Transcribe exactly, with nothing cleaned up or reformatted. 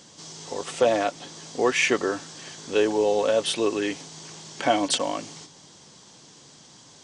or fat or sugar, they will absolutely pounce on.